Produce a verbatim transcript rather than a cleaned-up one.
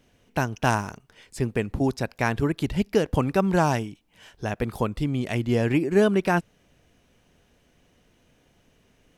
ต่างๆซึ่งเป็นผู้จัดการธุรกิจให้เกิดผลกำไรและเป็นคนที่มีไอเดียริเริ่มในการ